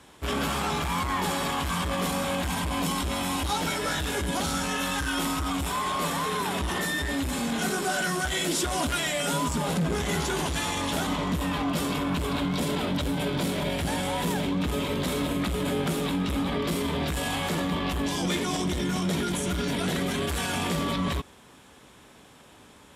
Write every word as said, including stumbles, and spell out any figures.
Raise your hands, raise your hands. Oh, we gonna get on the good side.